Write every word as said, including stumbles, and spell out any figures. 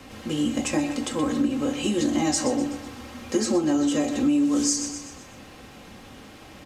be attracted towards me, but he was an asshole. This one that was attracted to me was